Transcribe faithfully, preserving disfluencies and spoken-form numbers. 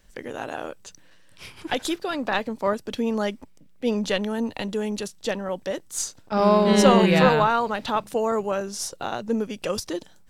figure that out. I keep going back and forth between like being genuine and doing just general bits. Oh, so yeah. for a while, my top four was uh, the movie Ghosted.